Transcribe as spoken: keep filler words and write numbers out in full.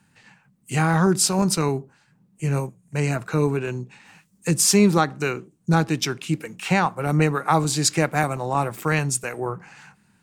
yeah, I heard so-and-so, you know, may have COVID. And it seems like the, not that you're keeping count, but I remember I was just kept having a lot of friends that were